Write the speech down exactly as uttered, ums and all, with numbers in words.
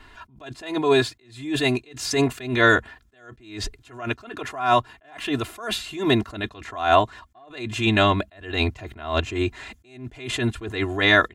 but Sangamo is, is using its zinc finger therapies to run a clinical trial, actually the first human clinical trial of a genome editing technology in patients with a rare